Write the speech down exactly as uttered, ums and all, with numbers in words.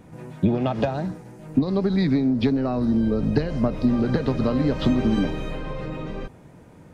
You will not die? No, no believe in general in death, but in the death of Dali, absolutely not.